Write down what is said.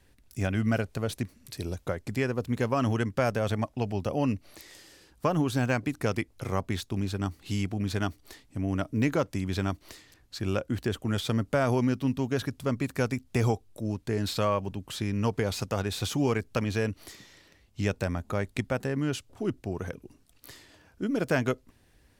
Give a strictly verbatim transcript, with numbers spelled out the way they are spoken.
Ihan ymmärrettävästi, sillä kaikki tietävät, mikä vanhuuden pääteasema lopulta on. Vanhuus nähdään pitkälti rapistumisena, hiipumisena ja muuna negatiivisena, sillä yhteiskunnassamme päähuomio tuntuu keskittyvän pitkälti tehokkuuteen, saavutuksiin, nopeassa tahdissa suorittamiseen. Ja tämä kaikki pätee myös huippu-urheiluun. Ymmärretäänkö